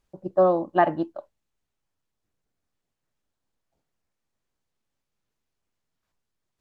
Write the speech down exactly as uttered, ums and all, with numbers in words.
un poquito larguito.